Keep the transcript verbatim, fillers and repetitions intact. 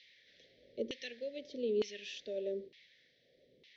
Это торговый телевизор, что ли?